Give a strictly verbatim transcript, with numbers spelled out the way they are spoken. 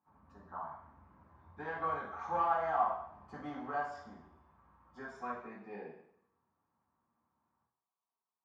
to God. They are going to cry out to be rescued, just like they did